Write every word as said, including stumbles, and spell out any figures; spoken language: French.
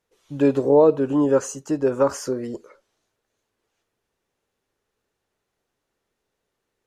de droit de l'université de Varsovie.